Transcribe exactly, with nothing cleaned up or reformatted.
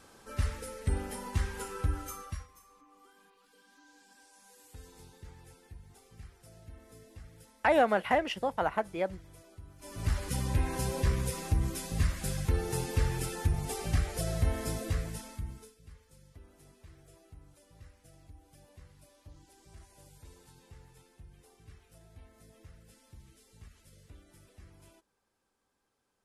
ايوه، ما الحياة مش هتقف على حد يا ابني.